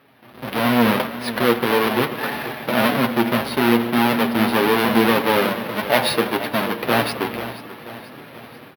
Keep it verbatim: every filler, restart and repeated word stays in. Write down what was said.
Scrape a little bit. I don't know if you can see it now, but there's a little bit of an offset between the plastic.